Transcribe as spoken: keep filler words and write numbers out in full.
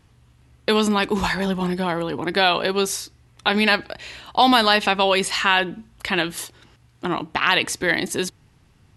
it wasn't like, oh, I really want to go. I really want to go. It was, I mean, I've, all my life, I've always had kind of, I don't know, bad experiences.